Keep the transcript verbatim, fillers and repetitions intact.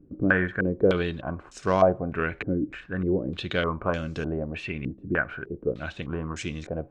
a player who's going to go in and thrive under a coach, then you want him to go and play under Liam Rosini, to be absolutely blunt. I think Liam Rosini is going to